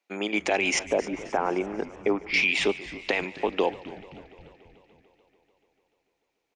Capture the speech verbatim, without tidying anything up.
militarista di Stalin e ucciso tempo dopo.